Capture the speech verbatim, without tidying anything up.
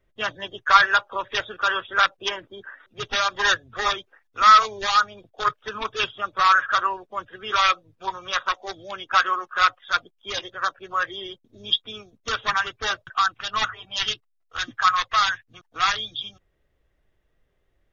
Pensi medicali, la profesori care au și la pensii, de pe adres voi, la oameni conținute exemplare care au contribuit la bunul mesa comunii, care au lucrat și la biserică, la primărie, niște personalități, antrenori de merit în canotaj, la ingini.